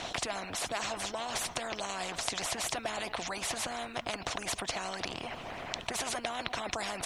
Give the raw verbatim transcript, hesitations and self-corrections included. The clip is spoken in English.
victims that have lost their lives due to systematic racism and police brutality. This is a non-comprehensive